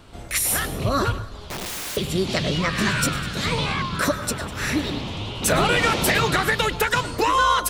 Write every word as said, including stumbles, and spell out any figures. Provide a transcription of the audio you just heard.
くそ気づいたらいなくなっちゃった。こっちが不利。誰が手を貸せと言ったかバー